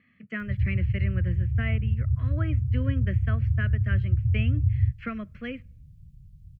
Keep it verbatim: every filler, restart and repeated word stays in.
down there trying to fit in with a society. You're always doing the self-sabotaging thing from a place